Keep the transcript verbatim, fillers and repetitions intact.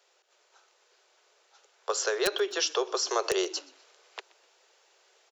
Посоветуйте, что посмотреть.